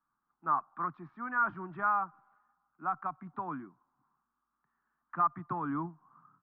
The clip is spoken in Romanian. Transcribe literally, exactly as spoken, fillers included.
Na, procesiunea ajungea la Capitoliu. Capitoliu